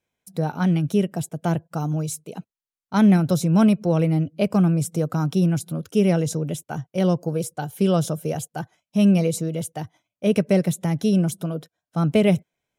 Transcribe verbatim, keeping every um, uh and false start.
Annen kirkasta tarkkaa muistia. Anne on tosi monipuolinen ekonomisti, joka on kiinnostunut kirjallisuudesta, elokuvista, filosofiasta, hengellisyydestä, eikä pelkästään kiinnostunut, vaan perehtynyt